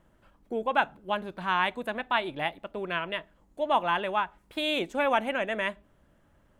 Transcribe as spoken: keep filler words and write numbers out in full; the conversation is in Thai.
กูก็แบบวันสุดท้ายกูจะไม่ไปอีกแล้วประตูน้ำเนี่ยกูบอกร้านเลยว่าพี่ช่วยวัดให้หน่อยได้ไหม